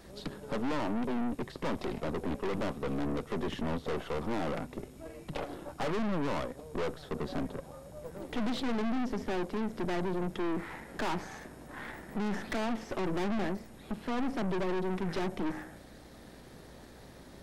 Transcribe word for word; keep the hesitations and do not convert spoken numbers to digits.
have long been exploited by the people above them in the traditional social hierarchy. Irina Roy works for the Centre. Traditional Indian society is divided into castes. These castes or varnas are further subdivided into jatis.